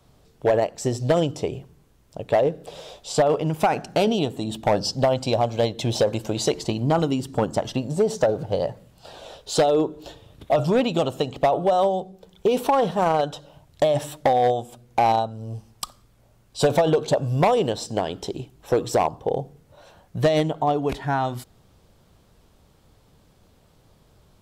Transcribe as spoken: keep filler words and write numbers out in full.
when x is ninety. Okay, so in fact any of these points, ninety, one hundred eighty-two, seventy-three, sixty, none of these points actually exist over here. So I've really got to think about, well, if I had f of, um, so if I looked at minus ninety, for example, then I would have